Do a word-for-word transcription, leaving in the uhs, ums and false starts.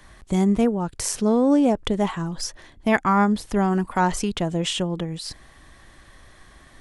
Then they walked slowly up to the house, their arms thrown across each other's shoulders.